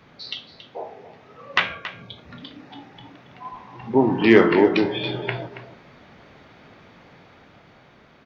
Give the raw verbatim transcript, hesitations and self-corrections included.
Bom dia, amigos.